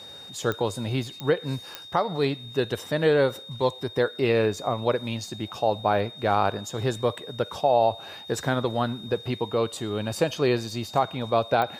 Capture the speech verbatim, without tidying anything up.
circles, and he's written probably the definitive book that there is on what it means to be called by God. And so his book, The Call, is kind of the one that people go to. And essentially, as he's talking about that,